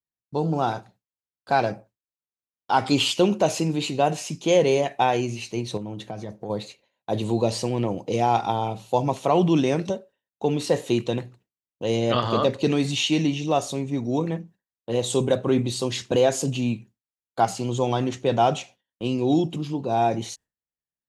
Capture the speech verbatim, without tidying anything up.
Vamos lá. Cara, a questão que está sendo investigada sequer é a existência ou não de casa de aposta, a divulgação ou não, é a a forma fraudulenta como isso é feita, né. Eh, porque até Aham. porque não existia legislação em vigor, né, eh, sobre a proibição expressa de cassinos online hospedados em outros lugares.